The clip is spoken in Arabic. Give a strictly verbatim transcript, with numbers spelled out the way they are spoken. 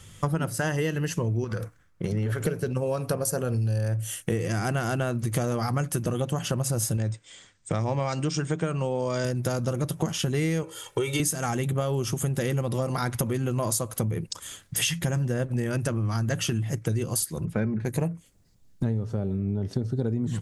الثقافة نفسها هي اللي مش موجودة. يعني فكرة ان هو انت مثلا آه، آه، انا انا ك- عملت درجات وحشة مثلا السنة دي، فهو ما عندوش الفكرة انه انت درجاتك وحشة ليه، ويجي يسأل عليك بقى ويشوف انت ايه اللي متغير معاك، طب ايه اللي ناقصك، طب ايه. مفيش الكلام ده يا ابني، انت ما عندكش الحتة دي اصلا، فاهم الفكرة؟ ايوه فعلا الف- الفكره دي مش